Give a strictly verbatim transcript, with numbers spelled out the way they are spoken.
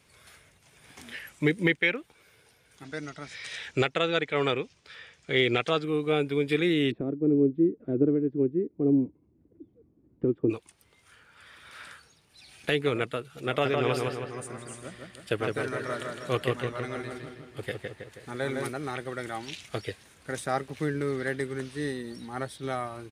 మీ మీ పేరు? నా పేరు నటరాజ్. నటరాజ్ గారు ఇక్కడ ఉన్నారు. ఈ నటరాజ్ గారి గురించి ఈ షార్క్ బన్ గురించి హైదరాబాద్ గురించి మనం తెలుసుకుందాం. Thank you Nataraj. నటరాజ్ గారు చెప్పండి. Okay okay okay okay okay Nalgonda గ్రామం. ఓకే, ఇక్కడ షార్క్ ఫీల్డ్ వెరైటీ గురించి మహారాష్ట్రలో